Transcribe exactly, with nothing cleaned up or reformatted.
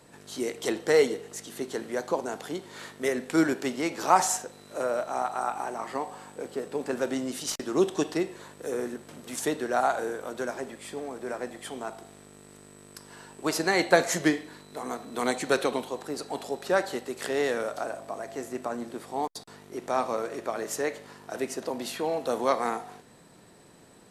qu'elle paye, ce qui fait qu'elle lui accorde un prix, mais elle peut le payer grâce euh, à, à, à l'argent euh, dont elle va bénéficier de l'autre côté euh, du fait de la, euh, de la réduction, de la réduction d'impôt. WECENA est incubé dans l'incubateur d'entreprise Entropia qui a été créé euh, à, par la Caisse d'épargne Île-de-France et par, euh, et par l'E S S E C avec cette ambition d'avoir un